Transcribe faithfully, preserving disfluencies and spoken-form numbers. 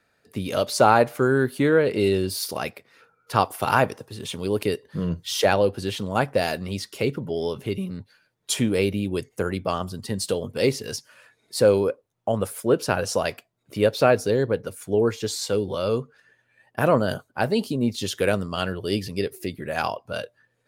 the upside for Hura is like top five at the position. We look at mm. shallow position like that, and he's capable of hitting two eighty with thirty bombs and ten stolen bases. So on the flip side, it's like the upside's there, but the floor is just so low. I don't know. I think he needs to just go down the minor leagues and get it figured out. But